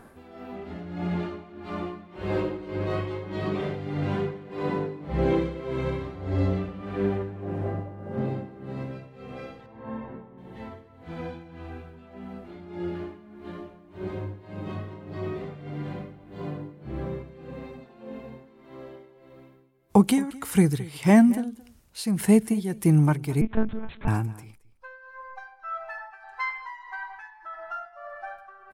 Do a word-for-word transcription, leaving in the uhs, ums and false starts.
Ο Γκέοργκ Φρίντριχ Χέντελ συνθέτει για την Μαργαρίτα του Αστάντη.